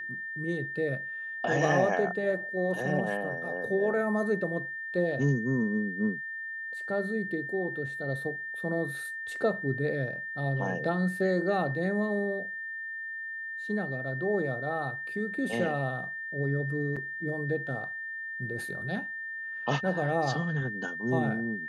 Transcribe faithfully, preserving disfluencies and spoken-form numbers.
見えて、え僕慌てえ、てこうえその人に、あ、これえ、はまずいと思っうんてうんうんうん。近づいていこうとしたら、そ、その近くであはい。の男性が電話をしながら、どうやら救急ええ。車を呼ぶ呼んでたんですよね。だかあ、そら、うなんだ。うはい、んうん。